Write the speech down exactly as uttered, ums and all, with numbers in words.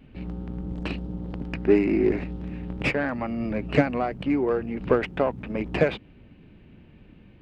the chairman, kind of like you were when you first talked to me, test